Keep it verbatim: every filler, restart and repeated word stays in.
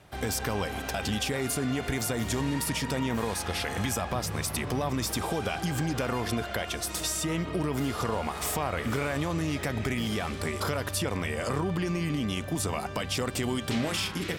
Escalade отличается непревзойденным сочетанием роскоши, безопасности, плавности хода и внедорожных качеств. Семь уровней хрома, фары граненые как бриллианты. Характерные рубленые линии кузова подчеркивают мощь и